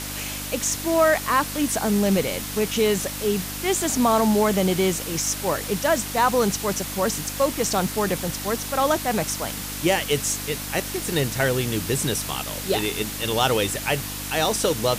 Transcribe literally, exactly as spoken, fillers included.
Explore Athletes Unlimited, which is a business model more than it is a sport. It does dabble in sports, of course. It's focused on four different sports, but I'll let them explain. Yeah, it's. It, I think it's an entirely new business model. Yeah. In, in, in a lot of ways. I I also love